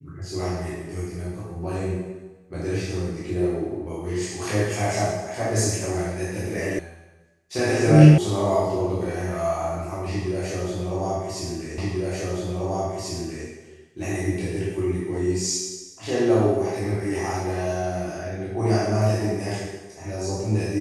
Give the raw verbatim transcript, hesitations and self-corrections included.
بحس الواحد بقى دلوقتي بقى طب والله ما ادريش اكتر من كده و- ويخ- وخاب خاب خاب خاب ناس كتير قوي يعني. ده ده في الاقل سنه ثالثه بقى سنه رابعه قلت برضه كده يعني نحاول نشد بقى شويه سنه رابعه بحيث ال- نشد بقى شويه سنه رابعه بحيث ال- ان احنا نجيب تقدير كلي كويس عشان لو احتاجنا في اي حاجه يعني نكون يعني معانا تقدير من الاخر. احنا ظابطين تقدير